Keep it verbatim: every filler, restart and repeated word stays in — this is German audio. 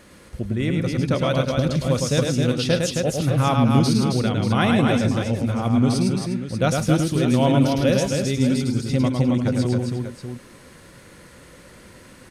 Problem, dass Mitarbeiter vierundzwanzig sieben ihre Chats offen haben müssen oder meinen, dass sie sie offen haben müssen. Und das führt zu enormem Stress. Deswegen müssen wir das Thema Kommunikation